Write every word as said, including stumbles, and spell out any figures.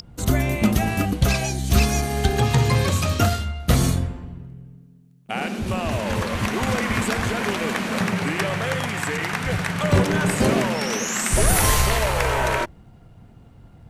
And now, ladies and gentlemen, the amazing Ernesto.